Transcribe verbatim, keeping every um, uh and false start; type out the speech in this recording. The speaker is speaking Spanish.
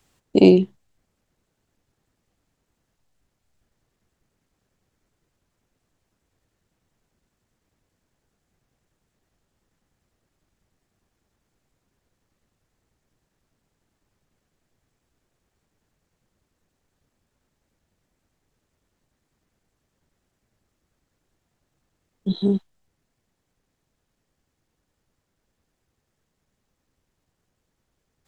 Sí, ajá,